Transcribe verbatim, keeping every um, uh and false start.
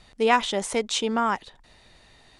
The usher said she might.